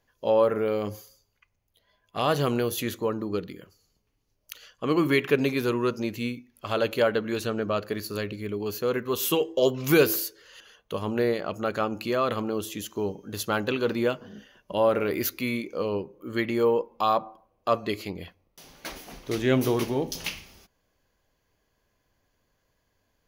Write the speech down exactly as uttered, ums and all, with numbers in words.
और आज हमने उस चीज़ को अनडू कर दिया। हमें कोई वेट करने की ज़रूरत नहीं थी। हालांकि आरडब्ल्यूएस से हमने बात करी सोसाइटी के लोगों से और इट वाज सो ऑब्वियस, तो हमने अपना काम किया और हमने उस चीज़ को डिसमेंटल कर दिया और इसकी वीडियो आप अब देखेंगे। तो जी हम डोर को